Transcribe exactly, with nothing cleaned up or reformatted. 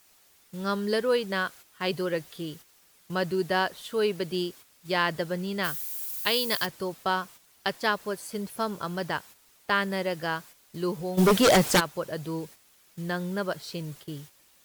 ꯉꯝꯂꯔꯣꯏꯅ ꯍꯥꯏꯗꯣꯔꯛꯈꯤ꯫ ꯃꯗꯨꯗ ꯁꯣꯏꯕꯗꯤ ꯌꯥꯗꯕꯅꯤꯅ ꯑꯩꯅ ꯑꯇꯣꯞꯄ ꯑꯆꯥꯄꯣꯠ ꯁꯤꯟꯐꯝ ꯑꯃꯗ ꯇꯥꯟꯅꯔꯒ ꯂꯨꯍꯣꯡꯕꯒꯤ ꯑꯆꯥꯄꯣꯠ ꯑꯗꯨ ꯅꯪꯅꯕ ꯁꯤꯟꯈꯤ꯫